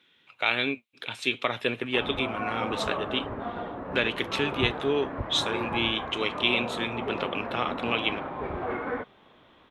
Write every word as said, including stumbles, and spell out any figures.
kalian kasih perhatian ke dia tuh gimana. Bisa jadi dari kecil dia itu sering dicuekin, sering dibentak-bentak atau nggak gimana.